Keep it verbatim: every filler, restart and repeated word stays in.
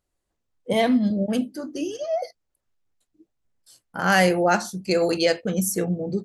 É muito de. Ah, eu acho que eu ia conhecer o mundo